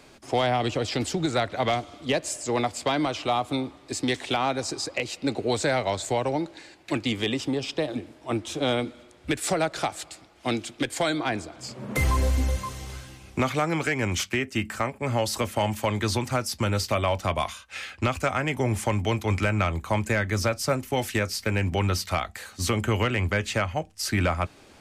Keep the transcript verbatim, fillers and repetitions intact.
Vorher habe ich euch schon zugesagt, aber jetzt, so nach zweimal Schlafen, ist mir klar, das ist echt eine große Herausforderung. Und die will ich mir stellen. Und äh, mit voller Kraft und mit vollem Einsatz. Nach langem Ringen steht die Krankenhausreform von Gesundheitsminister Lauterbach. Nach der Einigung von Bund und Ländern kommt der Gesetzentwurf jetzt in den Bundestag. Sönke Röhling, welche Hauptziele hat